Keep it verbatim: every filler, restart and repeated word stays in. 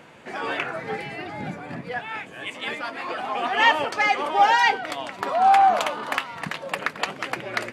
That's the bad one!